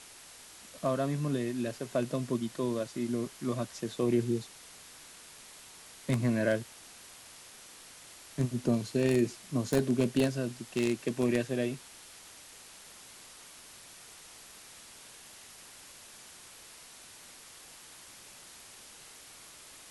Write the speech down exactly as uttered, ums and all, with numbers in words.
Ahora mismo le, le hace falta un poquito así lo- los accesorios y eso, en general. Entonces, no sé, ¿tú qué piensas? ¿Qué, qué podría hacer ahí?